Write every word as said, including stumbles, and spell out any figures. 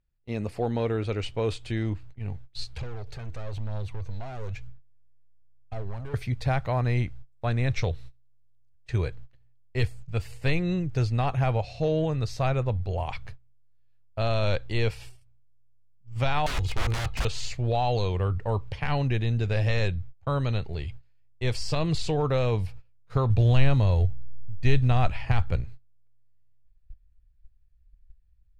and the four motors that are supposed to, you know, total ten thousand miles worth of mileage, I wonder if you tack on a financial to it. If the thing does not have a hole in the side of the block, uh, if valves were not just swallowed or, or pounded into the head permanently, if some sort of kerblamo did not happen,